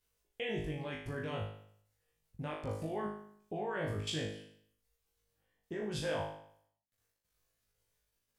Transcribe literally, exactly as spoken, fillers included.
anything like Verdun. Not before or ever since. It was hell.